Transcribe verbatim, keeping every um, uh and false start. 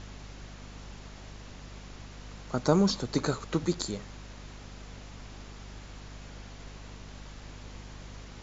потому что ты как в тупике